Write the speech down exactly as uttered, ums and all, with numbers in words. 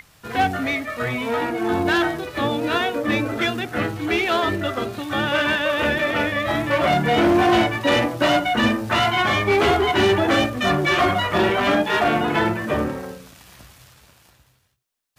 Set me free, that's the song I sing till they put me under the sleigh.